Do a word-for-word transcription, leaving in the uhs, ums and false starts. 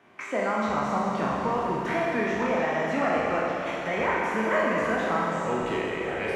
Excellente chanson qui a pas ou très peu joué à la radio à l'époque. D'ailleurs, tu devrais aimer ça, je pense. OK.